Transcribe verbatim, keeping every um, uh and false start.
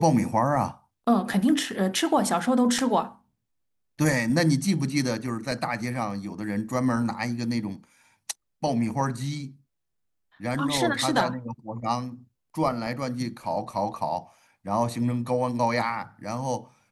爆米花儿啊。嗯，肯定吃，呃吃过，小时候都吃过。对，那你记不记得，就是在大街上，有的人专门儿拿一个那种爆米花儿机，然啊，是的，后他是的，在那个火上转来转去烤烤烤，然后形成高温高压，然后